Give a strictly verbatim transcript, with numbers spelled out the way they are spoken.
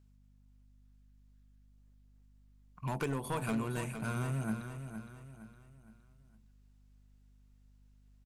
อ๋อเป็นโลคอลแถวนู้นเลยอ่า